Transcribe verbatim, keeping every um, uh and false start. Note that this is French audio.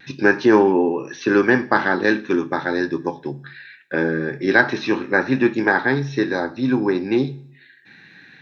Tu te maintiens au... C'est le même parallèle que le parallèle de Porto. Euh, et là, tu es sur la ville de Guimarães, c'est la ville où est né